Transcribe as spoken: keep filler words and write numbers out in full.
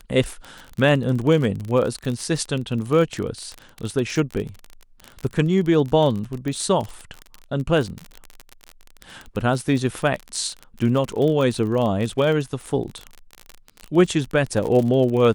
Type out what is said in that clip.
if men and women were as consistent and virtuous as they should be, the connubial bond would be soft and pleasant. But as these effects do not always arise, where is the fault? Which is better or more worthy